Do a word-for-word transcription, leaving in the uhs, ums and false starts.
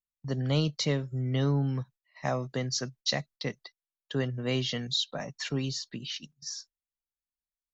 The native Nuum have been subjected to invasions by three species.